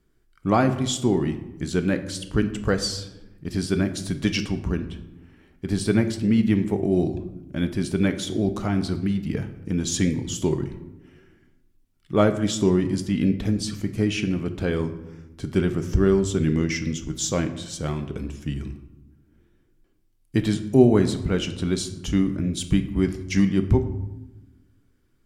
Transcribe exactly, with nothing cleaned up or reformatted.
Lively Story is the next print press, it is the next to digital print, it is the next medium for all, and it is the next all kinds of media in a single story. Lively Story is the intensification of a tale to deliver thrills and emotions with sight, sound and feel. It is always a pleasure to listen to and speak with Julia Puck.